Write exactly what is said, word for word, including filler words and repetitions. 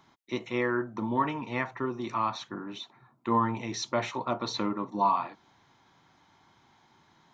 It aired the morning after the Oscars during a special episode of Live!